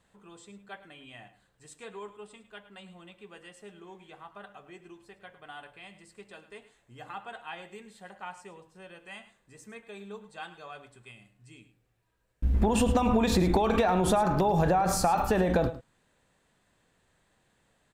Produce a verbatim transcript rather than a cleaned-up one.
Crossing cut नहीं है, जिसके रोड क्रॉसिंग कट नहीं होने की वजह से लोग यहाँ पर अवैध रूप से कट बना रखे हैं, जिसके चलते यहाँ पर आए दिन सड़क हादसे होते रहते हैं, जिसमें कई लोग जान गंवा भी चुके हैं। जी पुरुषोत्तम पुलिस रिकॉर्ड के अनुसार दो हज़ार सात से लेकर